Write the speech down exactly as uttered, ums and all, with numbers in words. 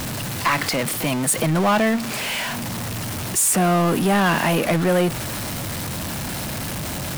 active things in the water. So yeah, I, I really